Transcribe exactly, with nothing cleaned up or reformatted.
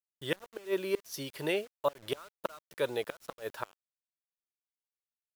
यह मेरे लिए सीखने और ज्ञान प्राप्त करने का समय था।